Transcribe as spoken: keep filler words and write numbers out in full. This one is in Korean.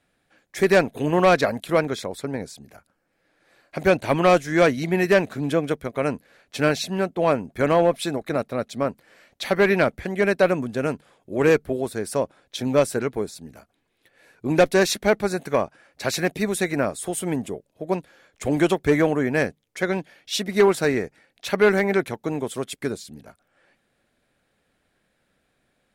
최대한 공론화하지 않기로 한 것이라고 설명했습니다. 한편 다문화주의와 이민에 대한 긍정적 평가는 지난 십 년 동안 변함없이 높게 나타났지만 차별이나 편견에 따른 문제는 올해 보고서에서 증가세를 보였습니다. 응답자의 십팔 퍼센트가 자신의 피부색이나 소수민족 혹은 종교적 배경으로 인해 최근 십이 개월 사이에 차별 행위를 겪은 것으로 집계됐습니다.